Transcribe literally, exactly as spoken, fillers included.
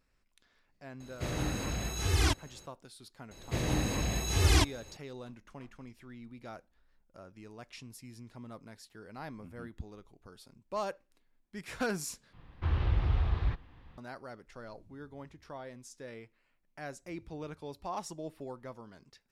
And uh, I just thought this was kind of time. The uh, tail end of twenty twenty-three, we got uh, the election season coming up next year, and I'm a mm-hmm. very political person. But because on that rabbit trail, we're going to try and stay as apolitical as possible for government.